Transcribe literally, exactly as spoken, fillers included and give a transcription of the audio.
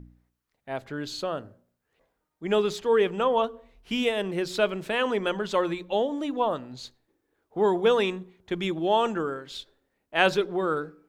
after his son. We know the story of Noah. He and his seven family members are the only ones who are willing to be wanderers, as it were,